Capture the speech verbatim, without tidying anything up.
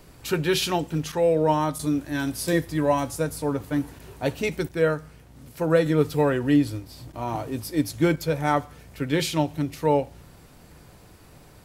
traditional control rods and, and safety rods, that sort of thing. I keep it there for regulatory reasons. Uh, it's, it's good to have traditional control